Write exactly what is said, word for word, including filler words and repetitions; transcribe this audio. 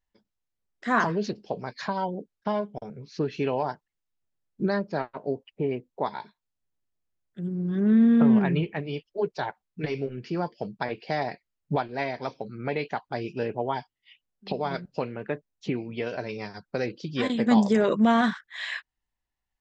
ค่ะความรู้สึกผมอะข้าวข้าวของซูชิโร่อะน่าจะโอเคกว่าอืเอออันนี้มอันนี้พูดจากในมุมที่ว่าผมไปแค่วันแรกแล้วผมไม่ได้กลับไปอีกเลยเพราะว่าเพราะว่าอืมคนมันก็คิวเยอะอะไรเงี้ยครับก็เลยขี้เกีใช่ยจไปมันเยต่อใหม่อะมาก